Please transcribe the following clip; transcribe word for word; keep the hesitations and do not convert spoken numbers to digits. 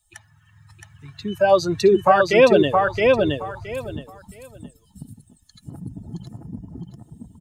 The two thousand two Park Avenue. Park Avenue. Park Avenue. Park Avenue.